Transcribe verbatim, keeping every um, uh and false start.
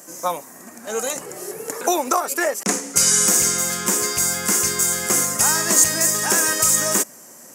Vamos. Un, dos, tres.